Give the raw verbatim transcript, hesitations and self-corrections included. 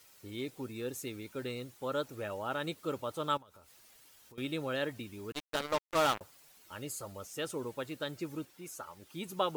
हे कुरियर सेवेकडेन परत वेव्हार आनीक करपाचो ना म्हाका. पयलीं म्हळ्यार डिलिव्हरी जाल्लो कळाव, आनी समस्या सोडोवपाची तांची वृत्ती सामकीच बाबत.